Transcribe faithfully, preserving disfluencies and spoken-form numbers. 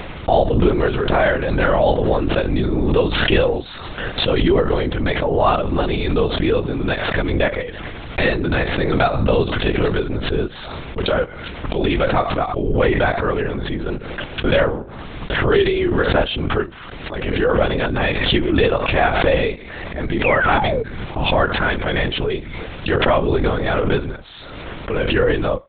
all the boomers retired, and they're all the ones that knew those skills. So you are going to make a lot of money in those fields in the next coming decade. And the nice thing about those particular businesses, which I believe I talked about way back earlier in the season, they're pretty recession-proof. Like if you're running a nice, cute little cafe and people are having a hard time financially, you're probably going out of business. But if you're in a